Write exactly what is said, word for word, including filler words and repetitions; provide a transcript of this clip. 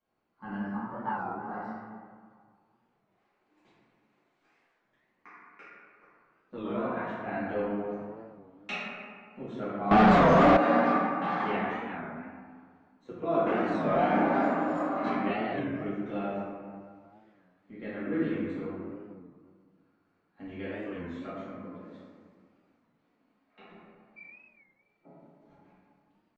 还能唱个大步快手。这个还是伴奏不是花演唱 supply this song get improved glove. You get a rigging tool and you get a full instruction booklet.